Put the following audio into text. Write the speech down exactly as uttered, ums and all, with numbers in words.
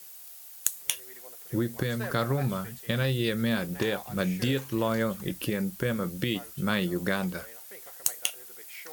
We pem Karuma, and I hear me a debt, my dear loyal, it can pem a beat, my Uganda.